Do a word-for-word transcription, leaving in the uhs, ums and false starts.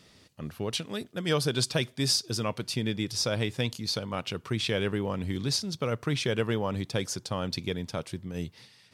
unfortunately. Let me also just take this as an opportunity to say, hey, thank you so much. I appreciate everyone who listens, but I appreciate everyone who takes the time to get in touch with me